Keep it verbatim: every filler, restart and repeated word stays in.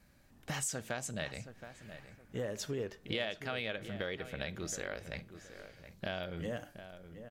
That's so fascinating. That's so fascinating. Yeah, it's weird. Yeah, yeah it's coming weird. at it from yeah, very different angles there, I think. Um, yeah. Um, yeah.